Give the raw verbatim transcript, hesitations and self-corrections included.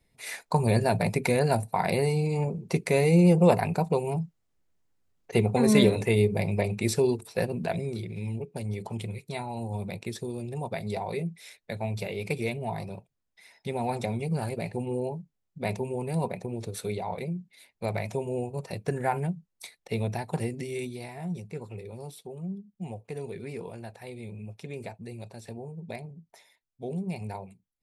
Có nghĩa là bạn thiết kế là phải thiết kế rất là đẳng cấp luôn á. Thì một công ty xây dựng Ừ. thì bạn bạn kỹ sư sẽ đảm nhiệm rất là nhiều công trình khác nhau, rồi bạn kỹ sư nếu mà bạn giỏi á, bạn còn chạy các dự án ngoài nữa. Nhưng mà quan trọng nhất là cái bạn thu mua. Bạn thu mua, nếu mà bạn thu mua thực sự giỏi và bạn thu mua có thể tinh ranh á, thì người ta có thể đưa giá những cái vật liệu nó xuống một cái đơn vị, ví dụ là thay vì một cái viên gạch đi, người ta sẽ muốn bán bốn ngàn đồng,